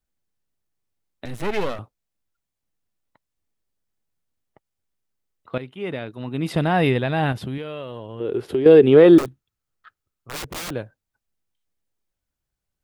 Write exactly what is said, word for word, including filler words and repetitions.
¿En serio? Cualquiera, como que no hizo nadie, de la nada, subió, subió de nivel. Re piola.